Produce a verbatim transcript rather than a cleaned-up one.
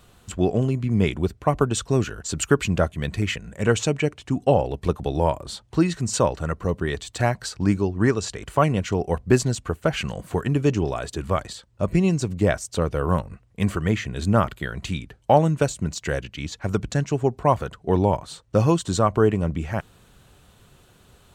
will only be made with proper disclosure, subscription documentation, and are subject to all applicable laws. Please consult an appropriate tax, legal, real estate, financial, or business professional for individualized advice. Opinions of guests are their own. Information is not guaranteed. All investment strategies have the potential for profit or loss. The host is operating on behalf